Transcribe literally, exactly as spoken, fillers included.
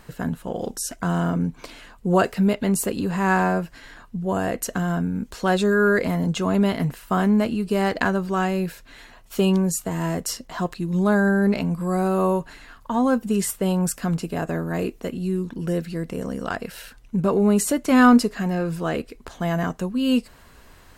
unfolds, um, what commitments that you have, what um, pleasure and enjoyment and fun that you get out of life, things that help you learn and grow. All of these things come together, right? That you live your daily life. But when we sit down to kind of like plan out the week,